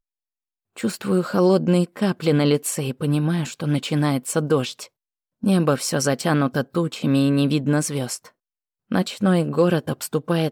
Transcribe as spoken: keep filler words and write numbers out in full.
Чувствую холодные капли на лице и понимаю, что начинается дождь. Небо все затянуто тучами и не видно звезд. Ночной город обступает